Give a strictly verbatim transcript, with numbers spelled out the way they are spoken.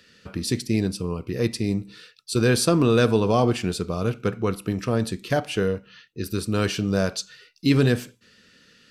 might be sixteen and someone might be eighteen. So there's some level of arbitrariness about it, but what it's been trying to capture is this notion that even if